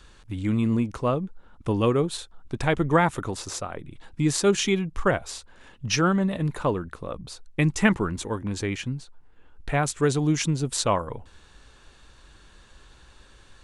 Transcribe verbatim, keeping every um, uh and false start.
the Union League Club, the Lotos, the Typographical Society, the Associated Press, German and colored clubs, and temperance organizations passed resolutions of sorrow.